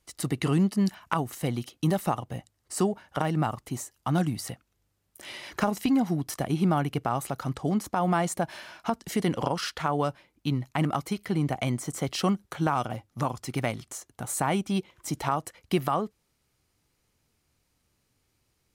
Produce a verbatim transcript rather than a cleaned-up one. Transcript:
zu begründen, auffällig in der Farbe. So Rail Martis Analyse. Karl Fingerhut, der ehemalige Basler Kantonsbaumeister, hat für den Roche Tower in einem Artikel in der N Z Z schon klare Worte gewählt. Das sei die, Zitat, Gewalt